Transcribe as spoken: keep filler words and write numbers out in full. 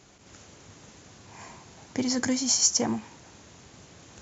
перезагрузи систему